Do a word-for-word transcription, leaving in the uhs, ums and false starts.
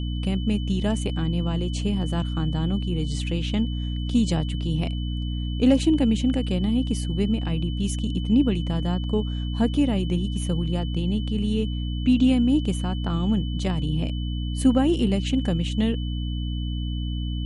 Camp में तीरा से आने वाले छह हजार खानदानों की रजिस्ट्रेशन की जा चुकी है। इलेक्शन कमीशन का कहना है कि सूबे में आईडीपीज की इतनी बड़ी तादाद को हक रायदही की सहूलियात देने के लिए पीडीएमए के साथ ताउन जारी है। सूबाई इलेक्शन कमिश्नर